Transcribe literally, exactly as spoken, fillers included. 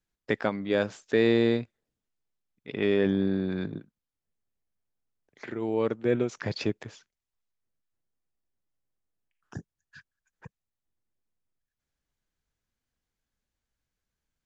te cambiaste el rubor de los cachetes.